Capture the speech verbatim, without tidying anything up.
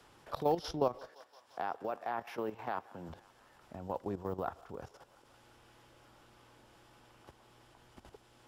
close look at what actually happened and what we were left with.